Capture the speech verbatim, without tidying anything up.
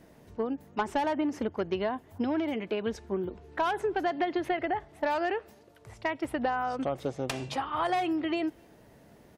Spoon masala దినుసులు కొద్దిగా, నూనె రెండు టేబుల్ స్పూన్లు. కావాల్సిన పదార్థాలు చూసారు కదా శ్రావ్ గారు, స్టార్ట్ చేసేద్దాం. చాలా ఇంగ్రీడియంట్